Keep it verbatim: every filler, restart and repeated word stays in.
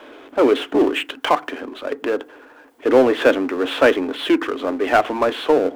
I was foolish to talk to him as I did. It only set him to reciting the sutras on behalf of my soul.